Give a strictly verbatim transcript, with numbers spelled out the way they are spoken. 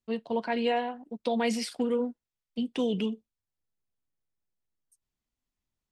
Eu colocaria o tom mais escuro em tudo.